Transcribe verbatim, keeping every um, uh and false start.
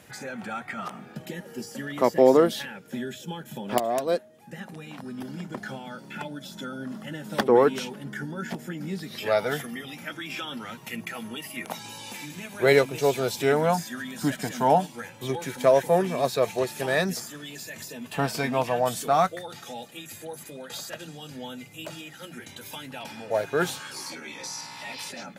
Get the Sirius cup holders, app for your smartphone. Power outlet. That way, when you leave the car, Howard Stern, N F L storage, radio, and commercial-free music channels from nearly every genre can come with you. you radio controls on the steering wheel, cruise control, Bluetooth telephone, also have voice commands, turn signals on one stock, wipers. Sirius X M.